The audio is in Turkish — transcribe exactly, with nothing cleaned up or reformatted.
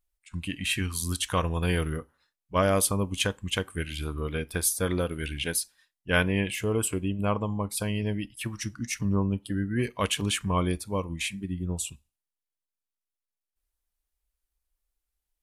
Çünkü işi hızlı çıkarmana yarıyor. Bayağı sana bıçak bıçak vereceğiz, böyle testereler vereceğiz. Yani şöyle söyleyeyim, nereden baksan yine bir iki buçuk üç milyonluk gibi bir açılış maliyeti var bu işin, bilgin olsun.